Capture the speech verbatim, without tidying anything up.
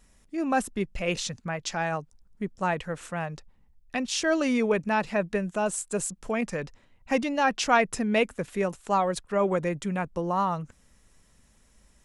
"You must be patient, my child," replied her friend, "and surely you would not have been thus disappointed had you not tried to make the field flowers grow where they do not belong."